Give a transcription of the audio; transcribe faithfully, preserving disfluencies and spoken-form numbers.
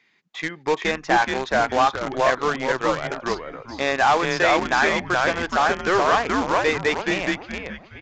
two bookend tackles to block whoever you throw at us. And I would say ninety percent of the time, they're right. They, they can.